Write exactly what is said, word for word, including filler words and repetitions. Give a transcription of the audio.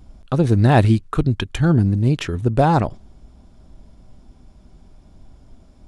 Other than that, he couldn't determine the nature of the battle.